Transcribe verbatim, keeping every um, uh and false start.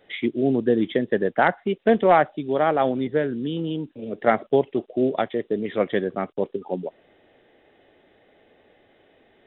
și unul de licențe de taxi pentru a asigura la un nivel minim transportul cu aceste mijloace de transport în comun.